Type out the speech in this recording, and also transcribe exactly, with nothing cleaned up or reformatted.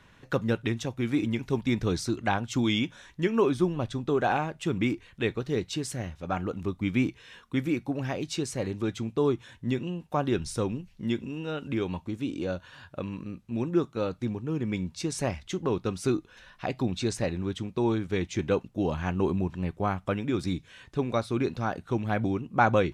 cập nhật đến cho quý vị những thông tin thời sự đáng chú ý, những nội dung mà chúng tôi đã chuẩn bị để có thể chia sẻ và bàn luận với quý vị. Quý vị cũng hãy chia sẻ đến với chúng tôi những quan điểm sống, những điều mà quý vị uh, um, muốn được uh, tìm một nơi để mình chia sẻ chút bầu tâm sự. Hãy cùng chia sẻ đến với chúng tôi về chuyển động của Hà Nội một ngày qua có những điều gì thông qua số điện thoại không hai bốn ba bảy